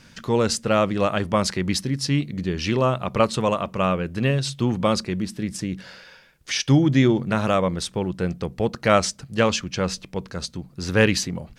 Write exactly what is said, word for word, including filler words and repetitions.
škole strávila aj v Banskej Bystrici, kde žila a pracovala a práve dnes tu v Banskej Bystrici v štúdiu nahrávame spolu tento podcast, ďalšiu časť podcastu z Verissimo.